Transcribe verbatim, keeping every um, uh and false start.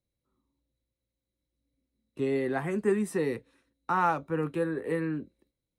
Que la gente dice, ah, pero que el, el,